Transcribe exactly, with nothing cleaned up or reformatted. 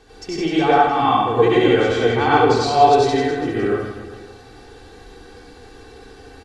T V dot com for videos showing how to install this to your computer.